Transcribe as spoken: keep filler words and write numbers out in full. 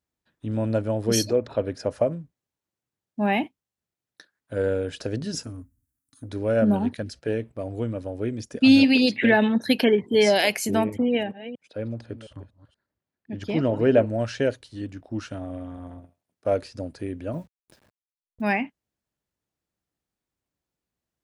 Il m'en avait envoyé Aussi? d'autres avec sa femme. Ouais. Euh, je t'avais dit ça. De ouais, Non. American Spec. Bah, en gros, il m'avait envoyé, mais c'était Oui, American oui, tu Spec. l'as montré qu'elle était euh, C'était. accidentée. euh, oui. Je t'avais montré tout ça. Et du Ok. coup, il a envoyé la moins chère qui est du coup chez un pas accidenté bien. Ouais.